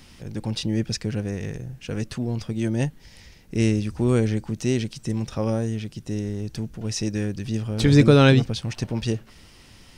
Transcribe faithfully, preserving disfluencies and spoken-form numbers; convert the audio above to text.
de continuer parce que j'avais j'avais tout entre guillemets. Et du coup, j'ai écouté, j'ai quitté mon travail, j'ai quitté tout pour essayer de, de vivre. Tu faisais quoi dans la vie ? J'étais pompier.